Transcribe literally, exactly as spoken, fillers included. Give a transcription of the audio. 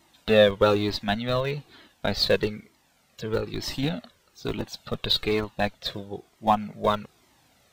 the values manually by setting the values here. So let's put the scale back to one one